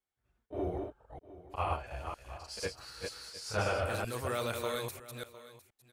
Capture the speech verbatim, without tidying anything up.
four, five, six, seven. There's another elephant.